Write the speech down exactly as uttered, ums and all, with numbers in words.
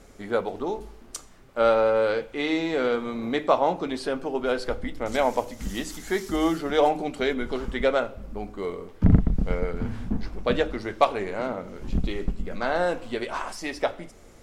Il vivait à Bordeaux. Euh, et euh, mes parents connaissaient un peu Robert Escarpite, ma mère en particulier, ce qui fait que je l'ai rencontré, mais quand j'étais gamin. Donc, euh, euh, je ne peux pas dire que je vais parler. Hein. J'étais petit gamin, puis il y avait « Ah, c'est Escarpite !»